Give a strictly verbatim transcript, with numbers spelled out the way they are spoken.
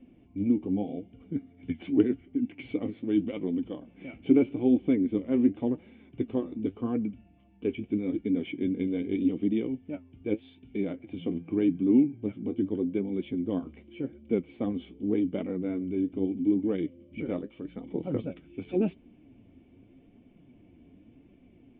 nuke them all, it's way, it sounds way better on the car. Yeah. So that's the whole thing. So every color, the car, the car that you did in a, in, a, in, in, a, in your video, yeah. that's yeah, it's a sort of grey blue, but but we call it demolition dark. Sure. That sounds way better than the call blue grey sure. metallic, for example. one hundred percent. So, and that's